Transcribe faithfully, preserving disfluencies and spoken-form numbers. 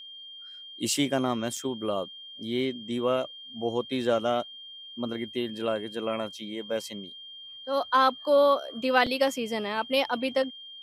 इसी का नाम है शुभ लाभ। ये दीवा बहुत ही ज़्यादा मतलब कि तेल जला के जलाना चाहिए, वैसे नहीं। तो आपको दिवाली का सीज़न है, आपने अभी तक